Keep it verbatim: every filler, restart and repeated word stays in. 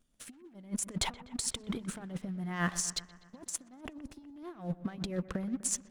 For a few minutes the toad stood in front of him and asked, "What's the matter with you now, my dear prince?